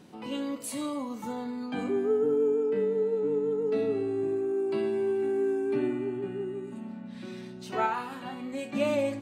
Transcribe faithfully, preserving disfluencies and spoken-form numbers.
Into the moon, trying to get